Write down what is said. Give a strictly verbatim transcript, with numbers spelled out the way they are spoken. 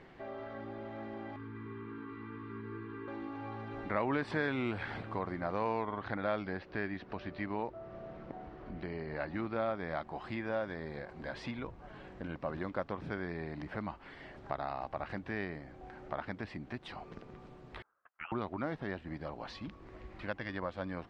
Raúl es el coordinador general de este dispositivo de ayuda, de acogida, de, de asilo en el pabellón catorce del IFEMA para, para gente para gente sin techo. ¿Alguna vez habías vivido algo así? Fíjate que llevas años